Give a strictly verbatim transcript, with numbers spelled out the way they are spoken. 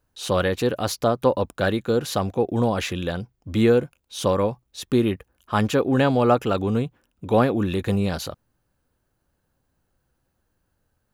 सोऱ्याचेर आसता तो अबकारी कर सामको उणो आशिल्ल्यान बियर, सोरो, स्पिरिट हांच्या उण्या मोलाक लागूनय गोंय उल्लेखनीय आसा.